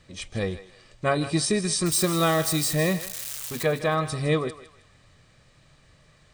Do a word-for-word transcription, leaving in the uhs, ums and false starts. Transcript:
H P. Now you can see there's some similarities here. We go down to here, which